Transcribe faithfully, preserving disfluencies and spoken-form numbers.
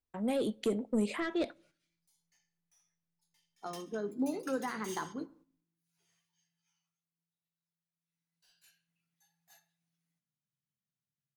nghe ý kiến của người khác ấy ạ. Ờ, rồi muốn đưa ra hành động quyết.